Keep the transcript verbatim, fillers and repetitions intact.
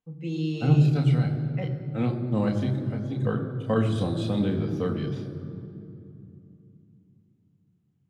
would I don't think be that's right. uh I don't no, I think I think our ours is on Sunday the thirtieth.